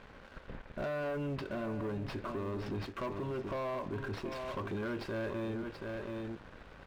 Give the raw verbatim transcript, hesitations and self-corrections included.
And I'm going to close this problem report because it's fucking irritating.